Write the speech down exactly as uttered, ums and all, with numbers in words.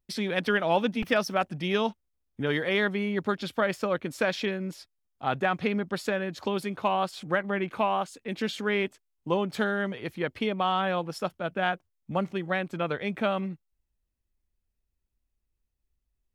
So you enter in all the details about the deal, you know, your A R V, your purchase price, seller concessions, uh, down payment percentage, closing costs, rent ready costs, interest rate, loan term, if you have P M I, all the stuff about that, monthly rent and other income.